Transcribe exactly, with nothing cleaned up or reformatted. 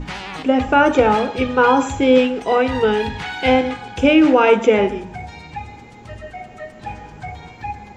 Blephagel Emulsying Ointment and K Y Jelly.